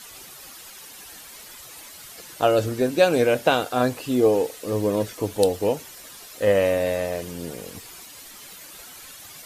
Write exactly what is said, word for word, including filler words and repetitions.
Allora, sul gargano in realtà anch'io lo conosco poco, ehm,